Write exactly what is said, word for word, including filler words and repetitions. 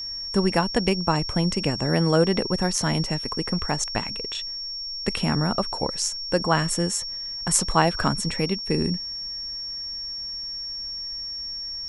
though we got the big biplane together and loaded it with our scientifically compressed baggage. The camera, of course, the glasses, a supply of concentrated food.